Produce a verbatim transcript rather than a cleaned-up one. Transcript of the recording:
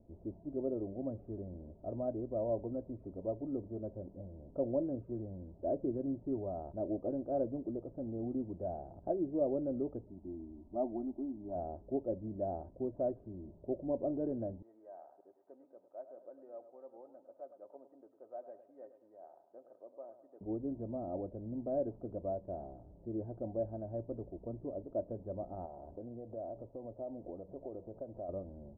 da ke ci gaba da runguman shirin har ma da ya bawa gwamnatin shugaba Goodluck Jonathan din kan wannan shirin da ake ganin cewa na kokarin ƙara dunkule ƙasar ne wuri guda. Har zuwa wannan lokaci dai babu wani kungiya ko kabila ko sashi ko kuma bangaren Najeriya da suka mika bukatar ballewa ko raba wannan ƙasa da kwamitin da suka zaga shiya shiya don karɓar bahasi daga wajen jama'a a watannin baya da suka gabata. Sai dai hakan bai hana haifar da kokonto a zukatan jama'a ganin yadda aka soma samun korafe-korafe kan taron.